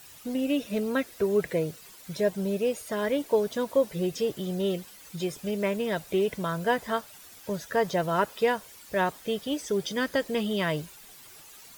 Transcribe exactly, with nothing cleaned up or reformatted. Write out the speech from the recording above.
मेरी हिम्मत टूट गई जब मेरे सारे कोचों को भेजे ईमेल जिसमें मैंने अपडेट मांगा था, उसका जवाब क्या प्राप्ति की सूचना तक नहीं आई।